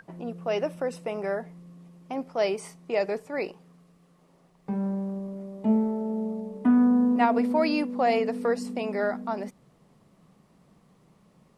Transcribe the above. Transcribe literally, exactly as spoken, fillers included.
and you play the first finger and place the other three. Now before you play the first finger on the